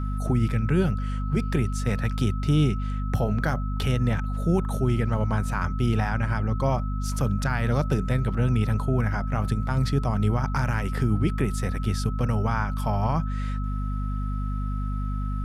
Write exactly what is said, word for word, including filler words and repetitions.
คุยกันเรื่องวิกฤตเศรษฐกิจที่ผมกับเคนเนี่ยพูดคุยกันมาประมาณสามปีแล้วนะครับแล้วก็สนใจแล้วก็ตื่นเต้นกับเรื่องนี้ทั้งคู่นะครับเราจึงตั้งชื่อตอนนี้ว่าอะไรคือวิกฤตเศรษฐกิจซูเปอร์โนวาขอ